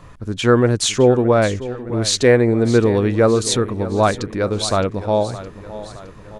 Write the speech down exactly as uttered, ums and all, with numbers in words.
But the German had strolled away and was standing in the middle of a yellow circle of light at the other side of the hall.